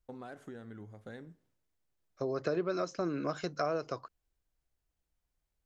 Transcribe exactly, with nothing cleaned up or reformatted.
هم عرفوا يعملوها، فاهم. هو تقريبا اصلا واخد اعلى تقييم